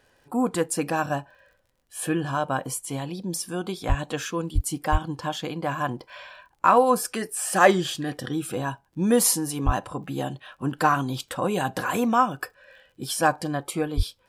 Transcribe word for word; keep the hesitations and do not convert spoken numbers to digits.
gute zigarre füllhaber ist sehr liebenswürdig, er hatte schon die zigarrentasche in der hand. Ausgezeichnet, rief er, müssen Sie mal probieren, und gar nicht teuer, drei Mark. Ich sagte natürlich,